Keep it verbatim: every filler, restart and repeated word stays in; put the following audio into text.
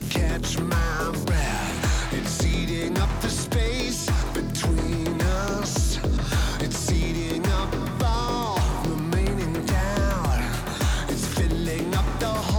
Catch my breath, it's eating up the space between us. It's eating up all remaining doubt. It's filling up the